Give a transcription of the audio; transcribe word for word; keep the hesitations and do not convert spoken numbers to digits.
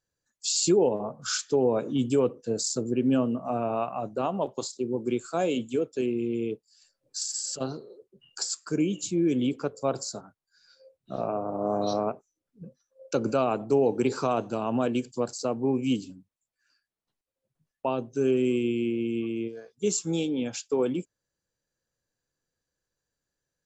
Все, что идет со времен Адама, после его греха, идет и со, к скрытию лика Творца. Тогда до греха Адама лик Творца был виден. Под... Есть мнение, что лик